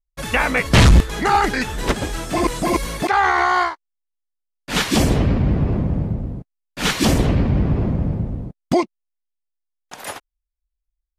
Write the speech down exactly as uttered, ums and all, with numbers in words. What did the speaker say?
Damn it!